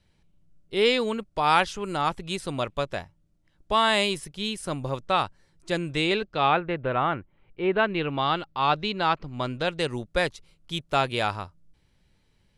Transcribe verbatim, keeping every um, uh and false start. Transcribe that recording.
एह् हून पार्श्वनाथ गी समर्पत ऐ, भाएं इसगी संभवतः चंदेल काल दे दुरान एह्‌दा निर्मान आदिनाथ मंदर दे रूपै च कीता गेआ हा।